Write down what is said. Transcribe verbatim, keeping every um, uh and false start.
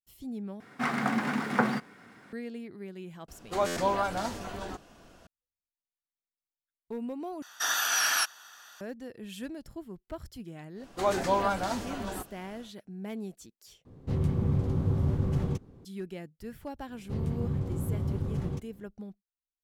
infiniment. Really, really helps me. You want to go right now? Au moment où je me trouve au Portugal pour un stage magnétique. Du yoga deux fois par jour, des ateliers de développement